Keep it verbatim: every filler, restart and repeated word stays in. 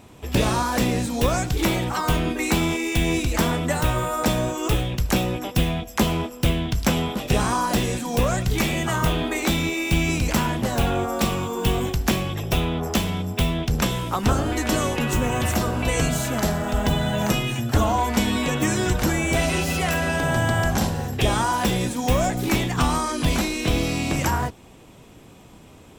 God is working on me, I know. God is working on me, I know. I'm undergoing transformation. Call me a new creation. God is working on me. I